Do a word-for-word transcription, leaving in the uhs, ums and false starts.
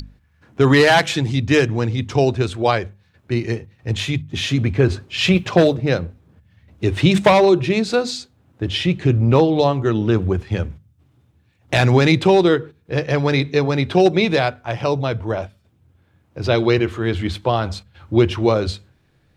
The reaction he did when he told his wife, and she, she because she told him, if he followed Jesus, that she could no longer live with him. And when he told her, and when he, and when he told me that, I held my breath as I waited for his response, which was,